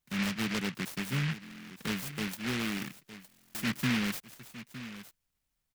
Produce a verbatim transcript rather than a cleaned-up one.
and every little decision is, is really continuous. It's a continuous